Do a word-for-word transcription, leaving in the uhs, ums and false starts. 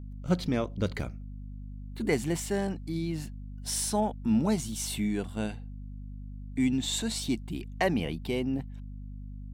hotmail dot com. Today's lesson is sans moisissure. Une société américaine